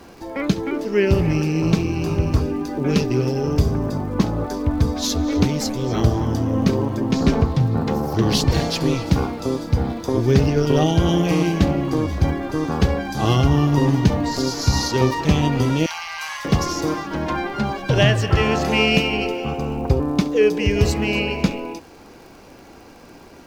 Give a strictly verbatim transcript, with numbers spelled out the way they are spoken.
Thrill me with your so graceful arms. First touch me with your longing arms, so tenderness that seduce me, abuse me.